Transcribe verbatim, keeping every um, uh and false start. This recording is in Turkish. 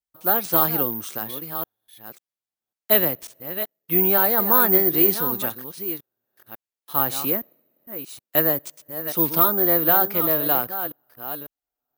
zahir olmuşlar. Evet, dünyaya manen reis olacak. Haşiye, evet, Sultan-ı Levlak-e Levlak.